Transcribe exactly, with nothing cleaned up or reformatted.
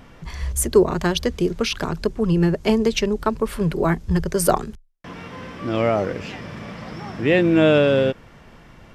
Situata është e tillë për shkak të punimeve ende që nuk kanë përfunduar në këtë zonë. Në orarësh. Vjen